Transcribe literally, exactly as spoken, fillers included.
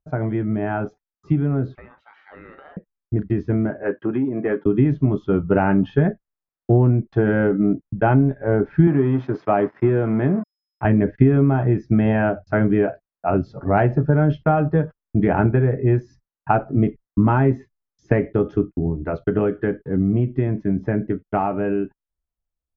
sagen wir, mehr als siebenundzwanzig mit diesem äh, in der Tourismusbranche. Und ähm, dann äh, führe ich zwei Firmen. Eine Firma ist mehr, sagen wir, als Reiseveranstalter und die andere ist, hat mit Mais-Sektor zu tun. Das bedeutet äh, Meetings, Incentive Travel,